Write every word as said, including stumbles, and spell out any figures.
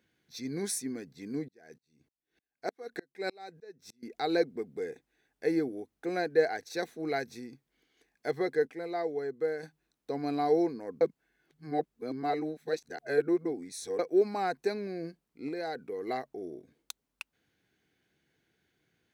dzinu si me dzinu dzeadzi. Eƒe keklẽ la de dzi ale gbegbe eye wòklẽ ɖe atsiaƒu la dzi. Eƒe keklẽ la wɔe be tɔmelãwo nɔ mɔmalu ƒe eɖoɖo sɔ be womate ŋu léa ɖɔ la o.